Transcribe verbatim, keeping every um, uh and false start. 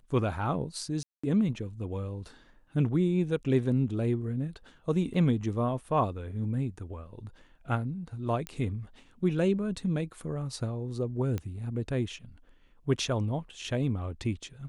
For the house is the image of the world, and we that live and labour in it are the image of our Father who made the world, and, like him, we labour to make for ourselves a worthy habitation, which shall not shame our teacher,